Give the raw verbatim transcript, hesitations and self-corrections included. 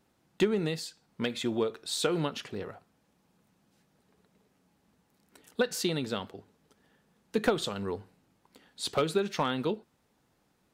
Doing this makes your work so much clearer. Let's see an example. The cosine rule. Suppose that a triangle